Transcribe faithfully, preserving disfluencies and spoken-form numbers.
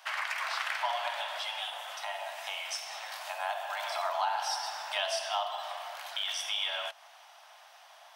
Claude and Jimmy ten Hayes. And that brings our last guest up. He is the uh,